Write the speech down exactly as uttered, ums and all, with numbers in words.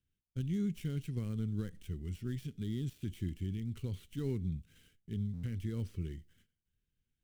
A new Church of Ireland rector was recently instituted in Cloughjordan in County Offaly.